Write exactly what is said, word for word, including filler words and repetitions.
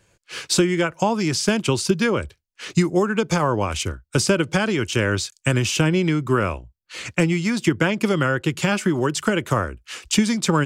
So you got all the essentials to do it. You ordered a power washer, a set of patio chairs, and a shiny new grill. And you used your Bank of America Cash Rewards credit card, choosing to earn